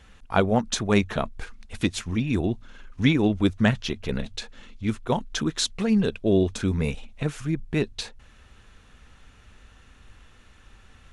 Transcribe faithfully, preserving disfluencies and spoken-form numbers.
I want to wake up. If it's real, real with magic in it, you've got to explain it all to me, every bit.